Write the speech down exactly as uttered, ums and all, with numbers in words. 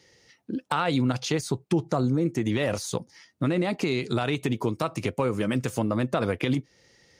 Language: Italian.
hai un accesso totalmente diverso. Non è neanche la rete di contatti, che poi ovviamente è fondamentale, perché lì